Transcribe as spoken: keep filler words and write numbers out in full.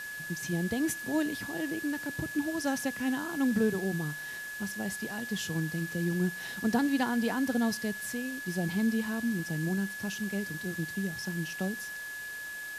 Zieren. Denkst wohl, ich heul wegen einer kaputten Hose, hast ja keine Ahnung, blöde Oma. Was weiß die Alte schon, denkt der Junge. Und dann wieder an die anderen aus der C, die sein Handy haben und sein Monatstaschengeld und irgendwie auch seinen Stolz.